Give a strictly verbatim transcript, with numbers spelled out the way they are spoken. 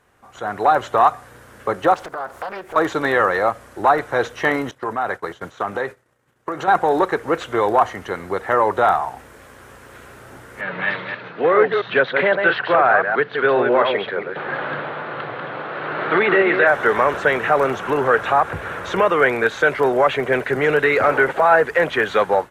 and livestock, but just about any place in the area, life has changed dramatically since Sunday. For example, look at Ritzville, Washington, with Harold Dow. Words just can't describe Ritzville, Washington. Three days after Mount Saint Helens blew her top, smothering the central Washington community under five inches of volcano.